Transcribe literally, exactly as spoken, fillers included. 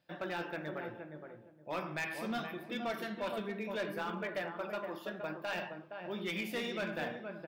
Temple याद करने पड़ेंगे और मैक्सिमम फिफ्टी परसेंट पॉसिबिलिटी जो एग्जाम में टेम्पल का क्वेश्चन बनता है वो यही से ही बनता है।